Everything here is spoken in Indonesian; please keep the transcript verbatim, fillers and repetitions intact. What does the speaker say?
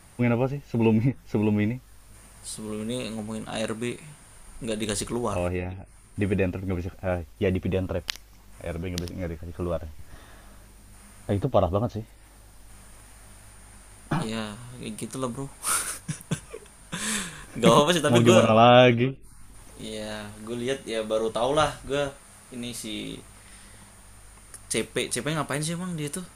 Ngomongin apa sih sebelum sebelum ini? Sebelum ini ngomongin A R B nggak dikasih keluar. Oh iya, dividen trap nggak bisa. Uh, ya dividen trap. A R B nggak bisa nggak dikasih keluar. Nah, itu parah banget sih. Ya, kayak gitu lah bro. Gak apa-apa sih tapi gue. Mau gimana lagi? Iya, gue lihat ya baru tau lah gue ini si C P C P ngapain sih emang dia tuh?